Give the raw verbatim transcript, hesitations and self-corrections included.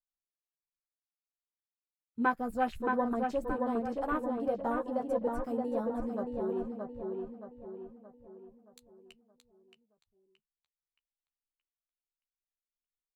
Marcus Rashford wa Manchester United aravumbire bao ithatũ mbĩtĩka-inĩ yao na Liverpool.